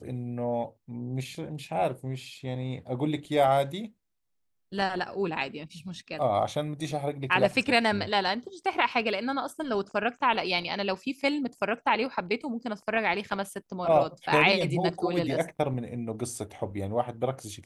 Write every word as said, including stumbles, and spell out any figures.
انه مش مش عارف، مش يعني اقول لك يا عادي. لا لا قول عادي مفيش مشكلة. اه عشان ما بديش احرق لك على فكرة انا م... لا لا انت مش تحرق حاجة، لان انا اصلا لو اتفرجت على يعني انا لو في فيلم اتفرجت عليه وحبيته ممكن اتفرج عليه خمس ست اه مرات، فعليا فعادي هو انك تقول كوميدي الاسم. اكثر من انه قصة حب، يعني واحد بركزش